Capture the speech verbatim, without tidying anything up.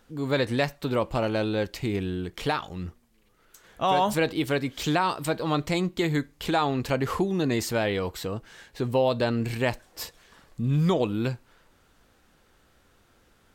går väldigt lätt att dra paralleller till clown. Ja. För, att, för, att, för, att i clown, för att om man tänker hur clown-traditionen är i Sverige också, så var den rätt noll